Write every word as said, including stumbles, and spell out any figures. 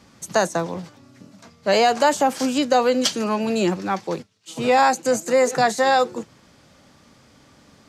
Stați acolo. Dar i-a dat și a fugit, dar a venit în România înapoi. Și astăzi trăiesc așa,